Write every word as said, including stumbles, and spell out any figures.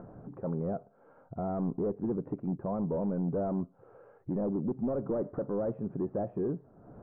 coming out. Um, yeah, it's a bit of a ticking time bomb, and um, you know, with, with not a great preparation for this Ashes,